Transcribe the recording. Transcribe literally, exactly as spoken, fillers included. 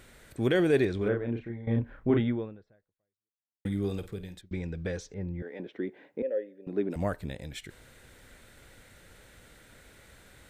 whatever that is, whatever industry you're in, what are you willing to sacrifice? Are you willing to put into being the best in your industry? And are you even leaving a mark in that industry?